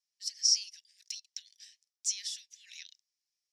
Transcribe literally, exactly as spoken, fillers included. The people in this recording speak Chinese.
这个是一个无底洞，结束不了。